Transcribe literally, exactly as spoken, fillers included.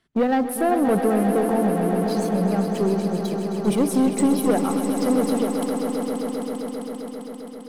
原来这么多人都跟我们之前一样追日剧，我觉得其实追剧啊，真的就是